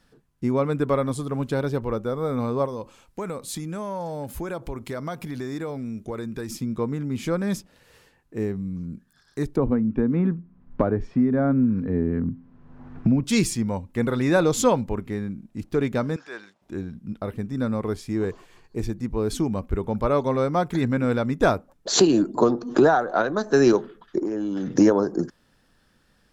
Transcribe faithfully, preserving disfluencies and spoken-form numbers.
Igualmente para nosotros, muchas gracias por atendernos, Eduardo. Bueno, si no fuera porque a Macri le dieron cuarenta y cinco mil millones, eh, estos veinte mil parecieran eh, muchísimo, que en realidad lo son, porque históricamente el, el Argentina no recibe ese tipo de sumas, pero comparado con lo de Macri es menos de la mitad. Sí, con, claro, además te digo, el, digamos...